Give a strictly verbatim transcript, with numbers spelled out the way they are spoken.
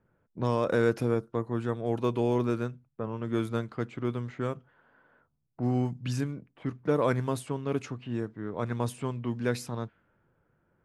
Aa, evet evet, bak hocam, orada doğru dedin. Ben onu gözden kaçırıyordum şu an. Bu bizim Türkler animasyonları çok iyi yapıyor. Animasyon dublaj sanat.